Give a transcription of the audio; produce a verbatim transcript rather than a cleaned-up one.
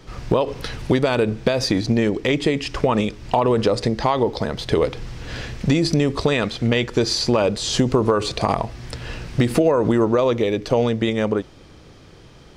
Well, we've added Bessey's new H H twenty auto-adjusting toggle clamps to it. These new clamps make this sled super versatile. Before, we were relegated to only being able to